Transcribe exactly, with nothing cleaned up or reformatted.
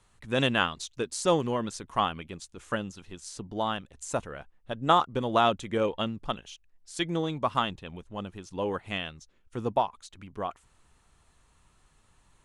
then announced that so enormous a crime against the friends of his sublime et cetera had not been allowed to go unpunished, signaling behind him with one of his lower hands for the box to be brought forward.